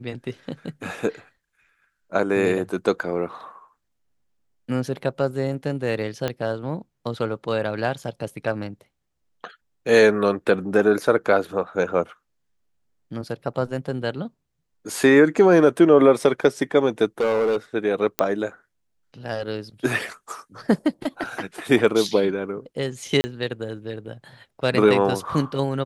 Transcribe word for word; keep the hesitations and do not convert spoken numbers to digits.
Vente. Ale, Mira, te toca, bro. no ser capaz de entender el sarcasmo o solo poder hablar sarcásticamente. Eh, no entender el sarcasmo, mejor. No ser capaz de entenderlo. Sí, porque imagínate uno hablar sarcásticamente toda hora, sería repaila. Claro, es, Sería repaila, ¿no? es- sí es verdad, es verdad. Cuarenta y dos Remo. punto uno